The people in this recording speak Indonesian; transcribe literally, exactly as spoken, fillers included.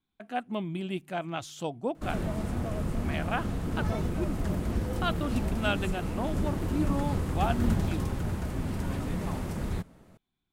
Masyarakat memilih karena sogokan, merah atau kuning, atau dikenal dengan nomor hero, one hero.